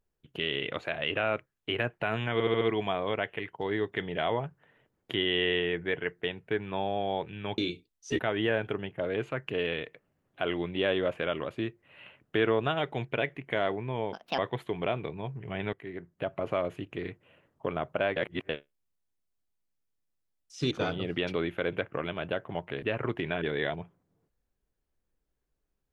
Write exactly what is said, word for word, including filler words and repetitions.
Y que, o sea, era, era tan abrumador aquel código que miraba que de repente no, no Sí, sí. cabía dentro de mi cabeza que algún día iba a hacer algo así. Pero nada, con práctica uno va acostumbrando, ¿no? Me imagino que te ha pasado así que con la práctica, Sí, con claro. ir viendo diferentes problemas, ya como que ya es rutinario, digamos.